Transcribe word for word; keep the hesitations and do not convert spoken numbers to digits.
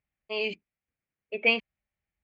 E e tem